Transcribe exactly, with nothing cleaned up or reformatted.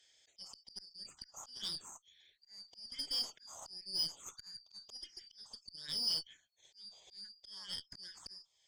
Todas as pessoas, todas as nossas lives são feitas com essa